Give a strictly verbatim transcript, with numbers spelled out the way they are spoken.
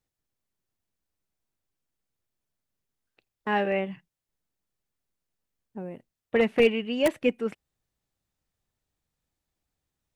A ver, a ver. ¿Preferirías que tus